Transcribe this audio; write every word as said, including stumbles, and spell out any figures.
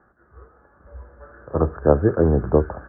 расскажи анекдот